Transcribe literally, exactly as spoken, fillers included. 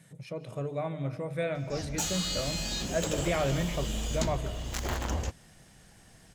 مشروع التخرج عمل مشروع فعلا كويس جدا، تمام، قدم بيه على منحة في جامعة في